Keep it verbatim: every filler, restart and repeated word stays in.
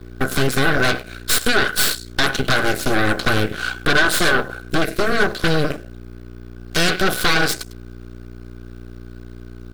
things there, like spirits occupy the ethereal plane, but also the ethereal plane amplifies